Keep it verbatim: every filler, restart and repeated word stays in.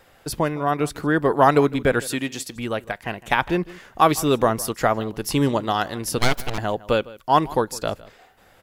this point in Rondo's career, but Rondo would be better suited just to be like that kind of captain. Obviously, LeBron's still traveling with the team and whatnot, and so that's going to help. But on-court stuff,